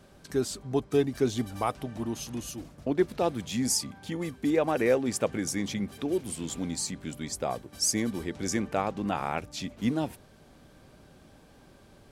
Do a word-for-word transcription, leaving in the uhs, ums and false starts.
Botânicas de Mato Grosso do Sul. O deputado disse que o ipê amarelo está presente em todos os municípios do estado, sendo representado na arte e na